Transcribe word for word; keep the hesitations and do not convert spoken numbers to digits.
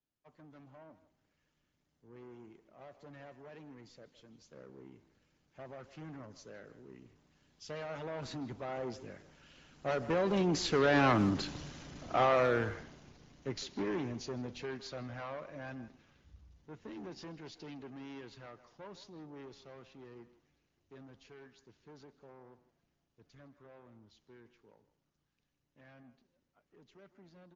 welcome them home. We often have wedding receptions there. We have our funerals there. We say our hellos and goodbyes there. Our buildings surround our experience in the church somehow, and the thing that's interesting to me is how closely we associate in the church the physical, the temporal, and the spiritual. And it's represented